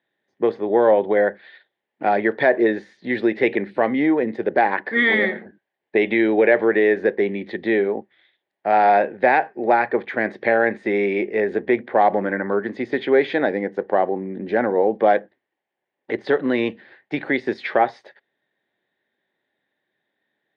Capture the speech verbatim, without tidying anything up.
most of the world, where uh, your pet is usually taken from you into the back, mm. where they do whatever it is that they need to do. Uh, that lack of transparency is a big problem in an emergency situation. I think it's a problem in general, but it certainly decreases trust